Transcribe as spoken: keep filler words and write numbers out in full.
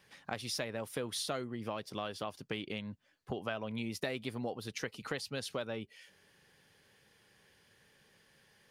as you say, they'll feel so revitalised after beating Port Vale on New Year's Day, given what was a tricky Christmas where they